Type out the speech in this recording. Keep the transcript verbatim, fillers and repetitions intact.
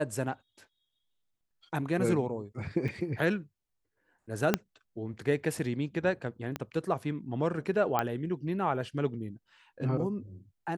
اتزنقت، قام جاي نازل ورايا. حلو، نزلت وقمت جاي كاسر يمين كده، يعني انت بتطلع في ممر كده وعلى يمينه جنينه وعلى شماله جنينه. المهم انا